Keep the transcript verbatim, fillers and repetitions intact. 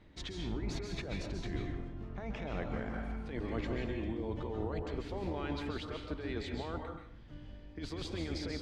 Research Institute. Hank Hanegraaff. Thank you very much, Randy. We'll go right to the phone lines. First up today is Mark. He's listening in Saint